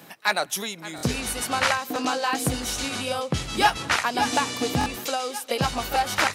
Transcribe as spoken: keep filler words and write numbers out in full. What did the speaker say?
and I dream music. Jesus, my life and my life's in the studio. Yup, and I'm back with new flows. They love my first track